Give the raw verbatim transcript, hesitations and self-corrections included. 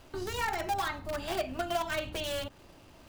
เหี้ยอะไรเมื่อวานกูเห็นมึงลงไอจี